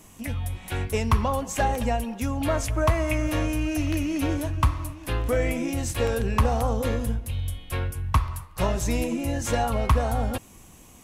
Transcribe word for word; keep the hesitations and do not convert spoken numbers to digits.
In Mount Zion you must pray, praise the Lord, 'cause He is our God.